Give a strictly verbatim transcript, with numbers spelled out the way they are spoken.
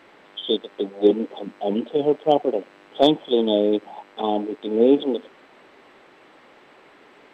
so that they wouldn't come into her property. Thankfully now, and we've been liaising with